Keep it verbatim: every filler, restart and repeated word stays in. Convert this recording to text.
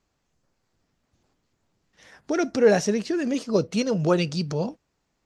Bueno, pero la selección de México tiene un buen equipo